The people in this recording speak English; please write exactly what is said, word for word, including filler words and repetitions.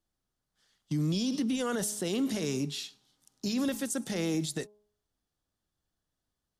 You need to be on the same page, even if it's a page that